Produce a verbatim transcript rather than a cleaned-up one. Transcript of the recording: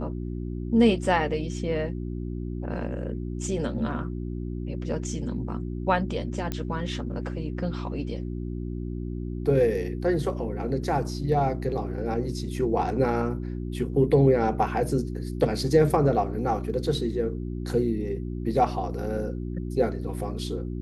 内在的一些呃技能啊，也不叫技能吧，观点、价值观什么的可以更好一点。对，但你说偶然的假期啊，跟老人啊一起去玩啊，去互动呀，把孩子短时间放在老人那，我觉得这是一件可以比较好的这样的一种方式。